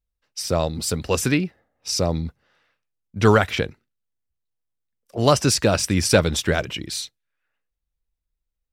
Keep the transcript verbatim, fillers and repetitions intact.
some simplicity, some direction. Let's discuss these seven strategies.